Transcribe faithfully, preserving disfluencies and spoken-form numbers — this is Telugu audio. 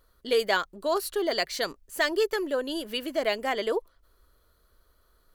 లేదా గోష్ఠుల లక్ష్యం సంగీతంలోని వివిధ రంగాలలో